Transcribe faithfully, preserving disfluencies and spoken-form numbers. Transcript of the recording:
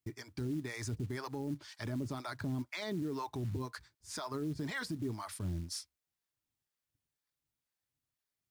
in thirty days. It's available at amazon dot com and your local book sellers. And here's the deal, my friends.